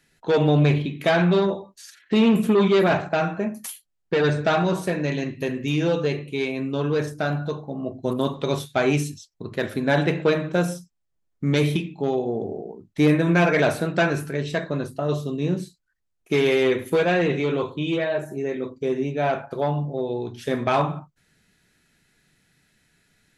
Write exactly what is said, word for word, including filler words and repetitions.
como mexicano sí influye bastante, pero estamos en el entendido de que no lo es tanto como con otros países, porque al final de cuentas México tiene una relación tan estrecha con Estados Unidos que fuera de ideologías y de lo que diga Trump o Sheinbaum,